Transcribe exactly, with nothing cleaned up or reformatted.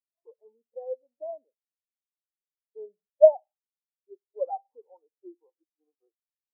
and we tell the damage. And that is what I put on the table of this university.